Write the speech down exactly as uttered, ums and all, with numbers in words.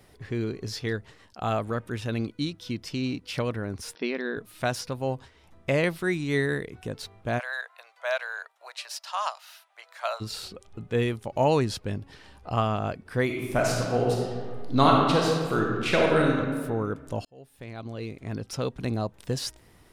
who is here uh, representing E Q T Children's Theater Festival. Every year it gets better and better, which is tough because they've always been uh, great festivals, not just for children, but for the whole family, and it's opening up this